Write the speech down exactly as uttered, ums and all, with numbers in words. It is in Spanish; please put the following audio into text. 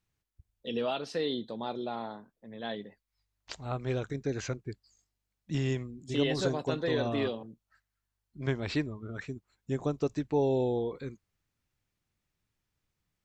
elevarse y tomarla en el aire. Ah, mira, qué interesante. Y Sí, digamos eso es en bastante cuanto a, divertido. me imagino, me imagino. Y en cuanto a tipo, en